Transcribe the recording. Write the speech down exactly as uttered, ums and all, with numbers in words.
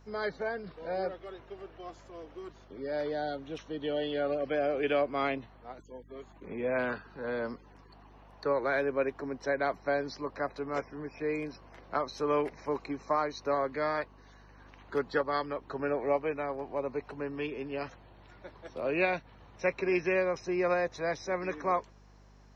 My friend, uh, I got it covered, boss. All good. Yeah, yeah. I'm just videoing you a little bit. I hope you don't mind. That's all good. Yeah. Um, don't let anybody come and take that fence. Look after Murphy Machines. Absolute fucking five star guy. Good job. I'm not coming up, Robin. I want to be coming meeting you. So yeah, take it easy. I'll see you later. Seven o'clock.